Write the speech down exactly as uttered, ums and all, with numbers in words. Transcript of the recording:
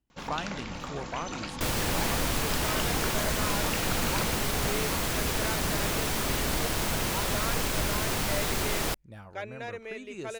Finding four bodies. Now remember, previously